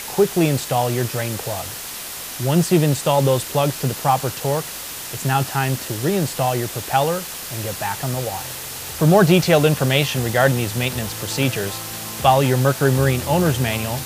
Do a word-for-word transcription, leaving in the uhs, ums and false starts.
quickly install your drain plug. Once you've installed those plugs to the proper torque, it's now time to reinstall your propeller and get back on the water. For more detailed information regarding these maintenance procedures, follow your Mercury Marine Owner's Manual